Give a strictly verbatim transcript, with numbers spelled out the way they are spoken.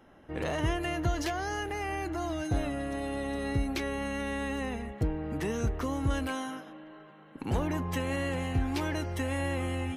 रहने दो जाने दो लेंगे दिल को मना मुड़ते